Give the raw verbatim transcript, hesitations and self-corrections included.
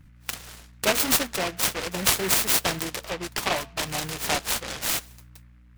Dozens of drugs were eventually suspended or recalled by manufacturers.